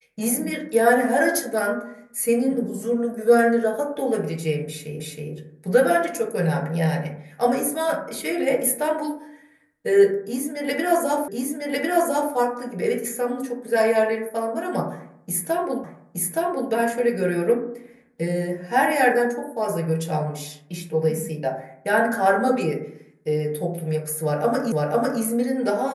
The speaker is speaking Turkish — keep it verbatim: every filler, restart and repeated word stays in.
İzmir yani her açıdan senin huzurlu, güvenli, rahat da olabileceğin bir şey, şehir. Bu da bence çok önemli yani. Ama İzma şöyle İstanbul e, İzmir'le biraz daha İzmir'le biraz daha farklı gibi. Evet, İstanbul'un çok güzel yerleri falan var ama İstanbul İstanbul ben şöyle görüyorum. E, her yerden çok fazla göç almış iş dolayısıyla. Yani karma bir e, toplum yapısı var ama var ama İzmir'in daha